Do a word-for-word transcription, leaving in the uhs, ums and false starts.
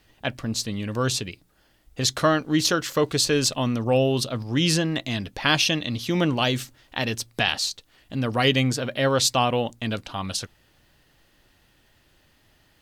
at Princeton University. His current research focuses on the roles of reason and passion in human life at its best, in the writings of Aristotle and of Thomas Aquinas.